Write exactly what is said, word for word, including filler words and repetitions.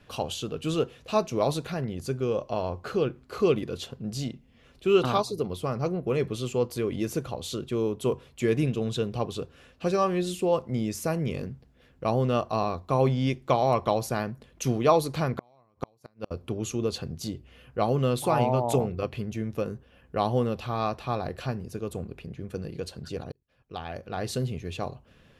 考试的，就是它主要是看你这个呃课课里的成绩，就是它是怎么算？它跟国内不是说只有一次考试就做决定终身，它不是，它相当于是说你三年，然后呢啊、呃、高一、高二、高三，主要是看高二、高三的读书的成绩，然后呢算一个总哦，的平均分，然后呢它它来看你这个总的平均分的一个成绩来来来申请学校了。